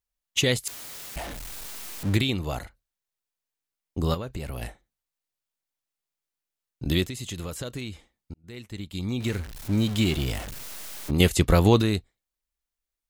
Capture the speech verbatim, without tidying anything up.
Часть Гринвар. Глава первая. две тысячи двадцатый. Дельта реки Нигер, Нигерия. Нефтепроводы